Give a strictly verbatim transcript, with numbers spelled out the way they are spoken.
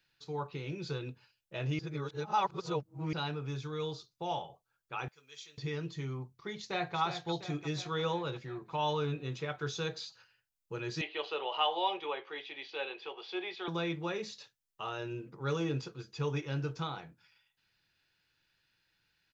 four kings, and and he's in the powerful time of Israel's fall. God commissioned him to preach that gospel to Israel. And if you recall in, in chapter six, when Ezekiel said, well, how long do I preach it? He said, until the cities are laid waste, and really until, until the end of time.